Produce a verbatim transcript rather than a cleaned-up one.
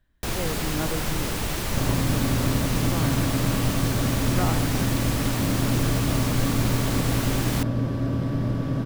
There's another view. Run. Run.